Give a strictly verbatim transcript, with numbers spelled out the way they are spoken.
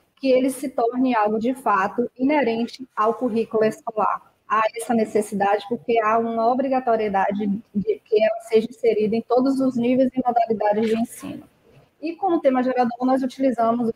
que ele se torne algo de fato inerente ao currículo escolar. Há essa necessidade porque há uma obrigatoriedade de que ela seja inserida em todos os níveis e modalidades de ensino. E como tema gerador, nós utilizamos o